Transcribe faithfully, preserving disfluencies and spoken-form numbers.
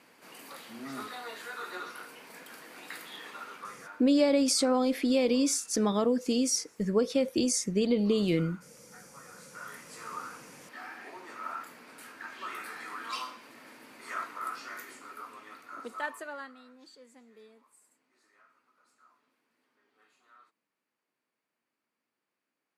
Mi ara yesɛu ifyar-is d tmeɣrut-is d wakat-is d ilelliyen. Вытацывала нынешний зомбец.